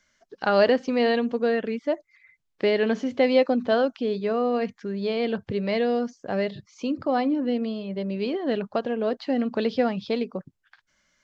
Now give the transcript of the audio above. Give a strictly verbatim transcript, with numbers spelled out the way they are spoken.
ahora sí me dan un poco de risa, pero no sé si te había contado que yo estudié los primeros, a ver, cinco años de mi, de mi vida, de los cuatro a los ocho, en un colegio evangélico.